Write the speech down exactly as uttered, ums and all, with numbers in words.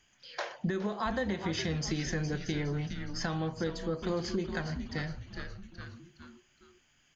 There were other deficiencies in the theory, some of which were closely connected.